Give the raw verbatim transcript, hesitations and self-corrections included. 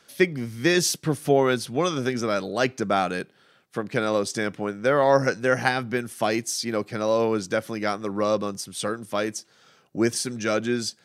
I think this performance, one of the things that I liked about it from Canelo's standpoint, there are there have been fights. You know, Canelo has definitely gotten the rub on some certain fights with some judges.